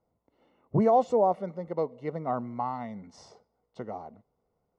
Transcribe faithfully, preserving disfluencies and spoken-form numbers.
We also often think about giving our minds to God.